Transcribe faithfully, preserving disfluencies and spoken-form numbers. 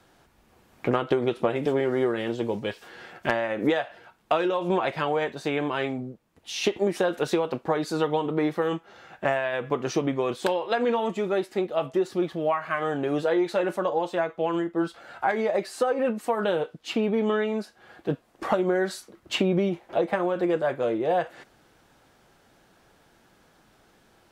they're not doing good, but I think they're going to rearrange a good bit. Um, yeah, I love them. I can't wait to see them. I'm shitting myself to see what the prices are going to be for them, uh, but they should be good. So let me know what you guys think of this week's Warhammer news. Are you excited for the Osiak Bone Reapers? Are you excited for the Chibi Marines? The Primaris Chibi? I can't wait to get that guy, yeah.